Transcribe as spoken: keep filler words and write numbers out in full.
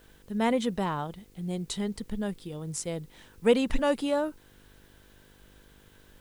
The manager bowed and then turned to Pinocchio and said, "Ready, Pinocchio?"